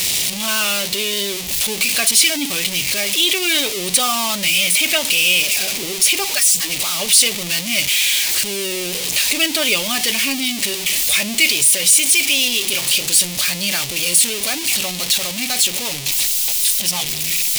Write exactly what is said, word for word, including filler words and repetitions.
영화를 보기까지 시간이 걸리니까 일요일 오전에 새벽에 새벽까지는 아니고 아홉 시에 보면은 그 다큐멘터리 영화들을 하는 그 관들이 있어요. 씨지비 이렇게 무슨 관이라고 예술관 그런 것처럼 해가지고 그래서